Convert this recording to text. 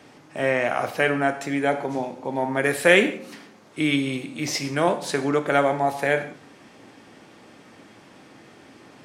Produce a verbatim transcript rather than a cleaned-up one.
eh, hacer una actividad como, como os merecéis y, y si no, seguro que la vamos a hacer